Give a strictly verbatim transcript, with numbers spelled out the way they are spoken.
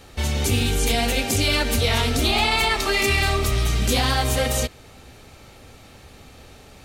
Питер, где б я не был, я за тебя.